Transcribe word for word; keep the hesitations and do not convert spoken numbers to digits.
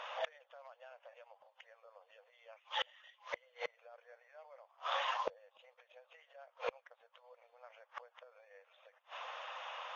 Esta mañana estaríamos cumpliendo los diez días. Y la realidad, bueno, eh, simple y sencilla, nunca se tuvo ninguna respuesta del sector.